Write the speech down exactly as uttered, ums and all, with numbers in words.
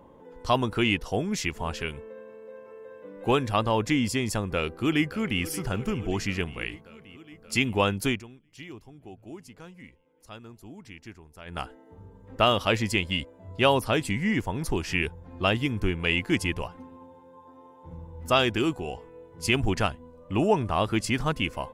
它们可以同时发生。观察到这一现象的格雷戈里·斯坦顿博士认为，尽管最终只有通过国际干预才能阻止这种灾难，但还是建议要采取预防措施来应对每个阶段。在德国、柬埔寨、卢旺达和其他地方，